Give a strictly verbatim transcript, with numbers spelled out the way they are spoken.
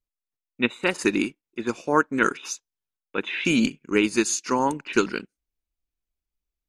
Necessity is a hard nurse, but she raises strong children.